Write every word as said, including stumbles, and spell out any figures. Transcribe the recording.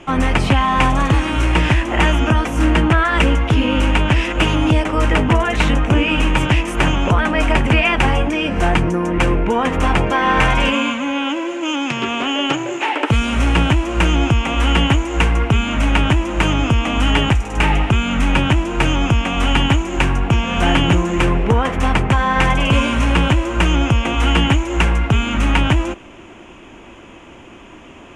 По ночам разбросаны маяки, и некуда больше плыть. С тобой мы как две войны в одну любовь попали. В одну любовь попали.